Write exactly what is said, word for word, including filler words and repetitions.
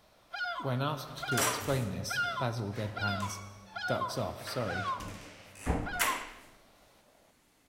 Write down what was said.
When asked to explain this, Basil deadpans, "Duck's off, sorry."